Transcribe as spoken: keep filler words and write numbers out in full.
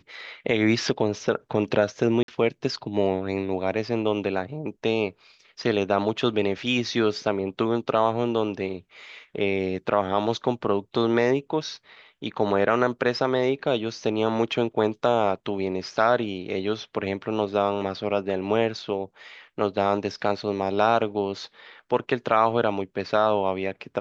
He visto constra- contrastes muy fuertes como en lugares en donde la gente se les da muchos beneficios. También tuve un trabajo en donde eh, trabajamos con productos médicos y como era una empresa médica, ellos tenían mucho en cuenta tu bienestar y ellos, por ejemplo, nos daban más horas de almuerzo, nos daban descansos más largos, porque el trabajo era muy pesado, había que